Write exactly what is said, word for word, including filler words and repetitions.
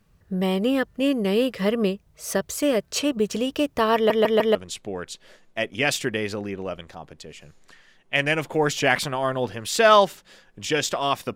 मैंने अपने नए घर में सबसे अच्छे बिजली के तार ल ल ल ल sports at yesterday's Elite eleven competition. And then, of course, Jackson Arnold himself, just off the